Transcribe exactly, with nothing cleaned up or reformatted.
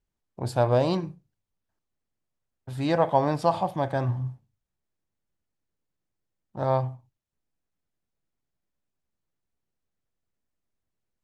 وسبعين. في رقمين صح في مكانهم. اه.